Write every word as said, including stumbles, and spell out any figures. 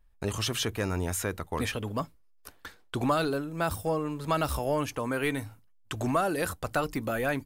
אני חושב שכן, אני אעשה את הכל. יש לך דוגמה? דוגמה מהזמן האחרון שאתה אומר, הנה, דוגמה לאיך פתרתי בעיה עם